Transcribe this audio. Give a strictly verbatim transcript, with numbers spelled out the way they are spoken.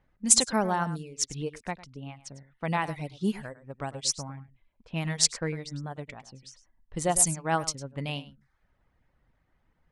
Mister Carlyle mused, but he expected the answer, for neither had he heard of the brothers Thorne, tanners, curriers, and leather dressers, possessing a relative of the name.